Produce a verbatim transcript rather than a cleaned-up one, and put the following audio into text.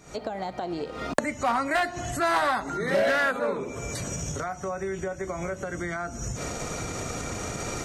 करण्यात आली आहे। काँग्रेसचा राष्ट्रवादी विद्यार्थी काँग्रेस तर्फे आज